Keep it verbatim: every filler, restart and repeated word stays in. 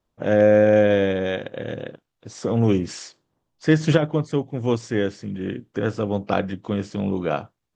é, é, São Luís. Não sei se isso já aconteceu com você, assim, de ter essa vontade de conhecer um lugar.